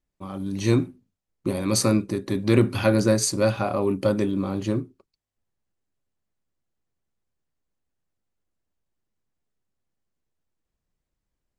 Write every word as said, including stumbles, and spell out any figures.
مع الجيم؟ يعني مثلا ت- تتدرب بحاجة زي السباحة أو البادل مع الجيم؟